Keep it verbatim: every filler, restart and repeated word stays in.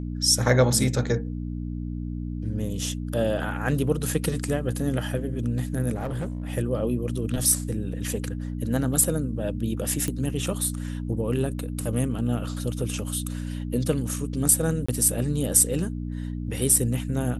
بس حاجة بسيطة كده. ماشي. آه عندي برضو فكرة لعبة تانية لو حابب ان احنا نلعبها، حلوة قوي برضو نفس ال- الفكرة. ان انا مثلا ب- بيبقى في في دماغي شخص، وبقول لك تمام انا اخترت الشخص. انت المفروض مثلا بتسألني اسئلة، بحيث ان احنا